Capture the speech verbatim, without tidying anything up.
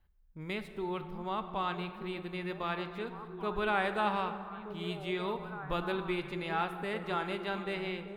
में स्टोर थमां पानी खरीदने दे बारे च घबराए दा हा की जे ओह् बदल बेचने आस्तै जाने जंदे हे।